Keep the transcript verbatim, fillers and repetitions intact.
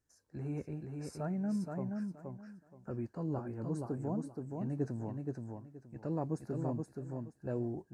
اللي هي ايه اللي هي ساينم فانكشن. فبيطلع يا بوزيتيف واحد يا نيجاتيف واحد، يطلع بوزيتيف واحد لو